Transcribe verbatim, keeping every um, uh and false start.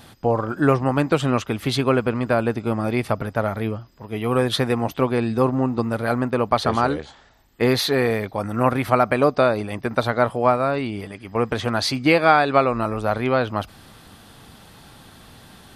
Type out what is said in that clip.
por los momentos en los que el físico le permite al Atlético de Madrid apretar arriba, porque yo creo que se demostró que el Dortmund, donde realmente lo pasa Eso mal, es, es eh, cuando no rifa la pelota y la intenta sacar jugada y el equipo le presiona. Si llega el balón a los de arriba es más...